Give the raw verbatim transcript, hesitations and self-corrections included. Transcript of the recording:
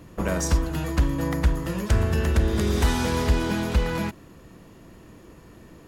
us.